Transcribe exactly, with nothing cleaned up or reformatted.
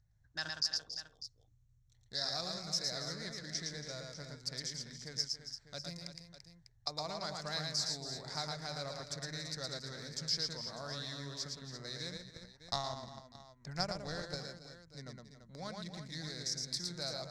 medical school. Medical school. Yeah, I was gonna say I really appreciated that presentation because I think a lot of my friends who haven't had that opportunity to either do an internship on R E U or something related, um, they're not aware that, you know, one, you can do this, and two, that